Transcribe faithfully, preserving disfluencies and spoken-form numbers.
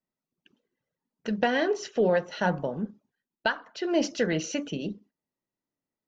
The band's fourth album, Back to Mystery City!